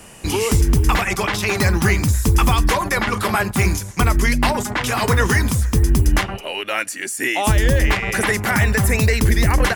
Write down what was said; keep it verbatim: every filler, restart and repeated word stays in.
I've got chain and rings. I've outgrown them look at man things. Man, I pre-house, get out with the rims. Hold on to your seats. Oh, yeah. Cause they pattern the thing, they pretty. I put the